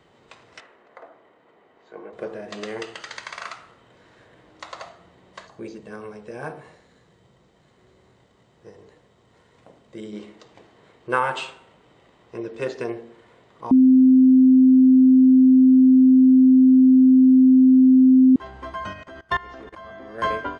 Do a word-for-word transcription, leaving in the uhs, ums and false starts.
So I'm going to put that in there. Squeeze it down like that. And the notch and the piston all ready.